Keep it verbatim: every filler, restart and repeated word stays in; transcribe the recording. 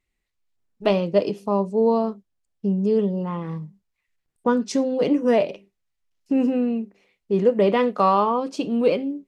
Bẻ gậy phò vua hình như là Quang Trung Nguyễn Huệ. Thì lúc đấy đang có Trịnh Nguyễn